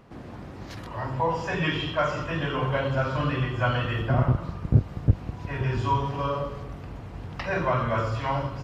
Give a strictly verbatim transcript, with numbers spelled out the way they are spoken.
Renforcer l'efficacité de l'organisation de l'examen d'État et des autres évaluations